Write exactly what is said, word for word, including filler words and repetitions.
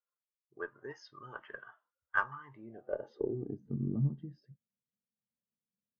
With this merger, Allied Universal is the largest